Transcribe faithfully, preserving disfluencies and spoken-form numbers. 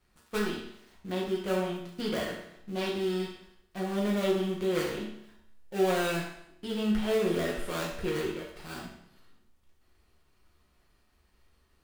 free, maybe going keto, maybe eliminating dairy, or eating paleo for a period of time.